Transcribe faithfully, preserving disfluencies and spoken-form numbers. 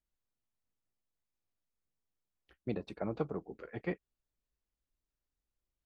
Mira, chica, no te preocupes. Es que